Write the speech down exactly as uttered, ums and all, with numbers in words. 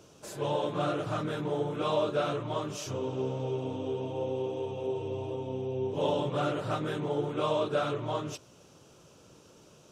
با مرهم مولا درمان شو، با مرهم مولا درمان شو.